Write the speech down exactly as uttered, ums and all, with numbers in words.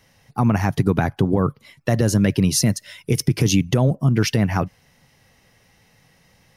I'm going to have to go back to work. That doesn't make any sense. It's because you don't understand how